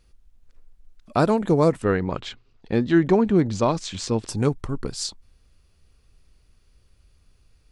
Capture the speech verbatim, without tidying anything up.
I don't go out very much, and you're going to exhaust yourself to no purpose.